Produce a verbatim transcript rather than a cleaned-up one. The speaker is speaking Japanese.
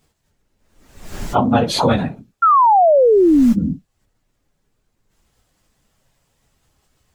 あんまり聞こえない。